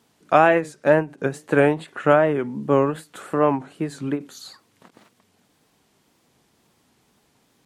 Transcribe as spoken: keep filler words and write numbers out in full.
Eyes, and a strange cry burst from his lips.